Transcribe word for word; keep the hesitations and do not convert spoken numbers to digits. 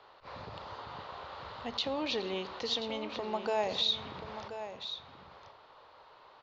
а чего жалеть ты же мне не помогаешь